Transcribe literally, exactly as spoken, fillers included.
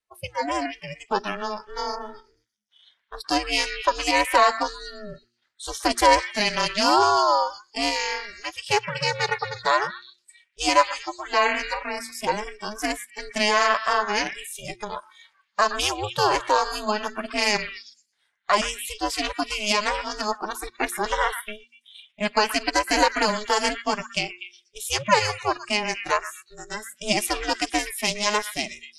a finales del veinte veinticuatro. No, no, no estoy bien familiarizada con su fecha de estreno. Yo eh, me fijé porque me recomendaron y era muy popular en las redes sociales, entonces entré a, a ver y sí, estaba, a mi gusto estaba muy bueno porque hay situaciones cotidianas donde vos conoces personas así, en el cual siempre te haces la pregunta del por qué, y siempre hay un por qué detrás, ¿verdad? Y eso es lo que te enseña la serie.